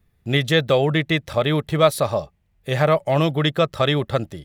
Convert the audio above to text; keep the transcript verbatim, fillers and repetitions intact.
ନିଜେ ଦଉଡ଼ିଟି ଥରି ଉଠିବା ସହ, ଏହାର ଅଣୁଗୁଡ଼ିକ ଥରି ଉଠନ୍ତି ।